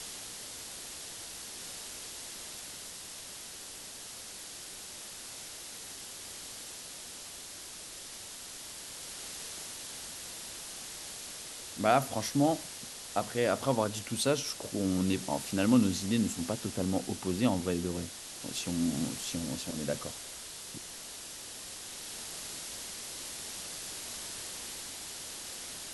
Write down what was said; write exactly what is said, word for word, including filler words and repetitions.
Bah, franchement, après après avoir dit tout ça, je crois on est enfin, finalement nos idées ne sont pas totalement opposées en vrai et de vrai. Si on si on si on est d'accord.